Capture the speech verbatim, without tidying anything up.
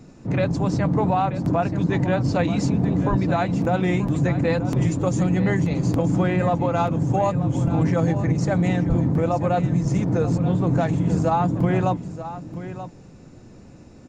decretos fossem aprovados, para que os decretos saíssem em conformidade da lei dos decretos de situação de emergência. Então foi elaborado fotos com georreferenciamento, foi elaborado visitas nos locais de desastre, foi elaborado